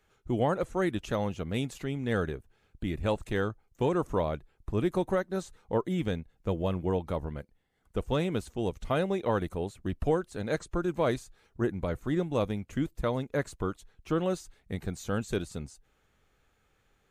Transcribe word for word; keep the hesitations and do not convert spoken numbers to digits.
who aren't afraid to challenge a mainstream narrative, be it healthcare, voter fraud, political correctness, or even the one-world government. The Flame is full of timely articles, reports, and expert advice written by freedom-loving, truth-telling experts, journalists, and concerned citizens.